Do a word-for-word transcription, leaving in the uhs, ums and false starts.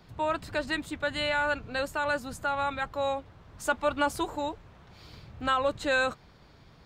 Sport v každém případě já neustále zůstávám jako support na suchu, na loďech.